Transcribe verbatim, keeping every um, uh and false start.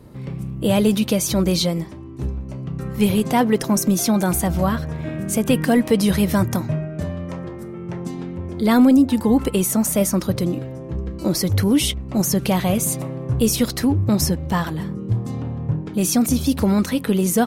et à l'éducation des jeunes. Véritable transmission d'un savoir, cette école peut durer vingt ans. L'harmonie du groupe est sans cesse entretenue. On se touche, on se caresse et surtout, on se parle. Les scientifiques ont montré que les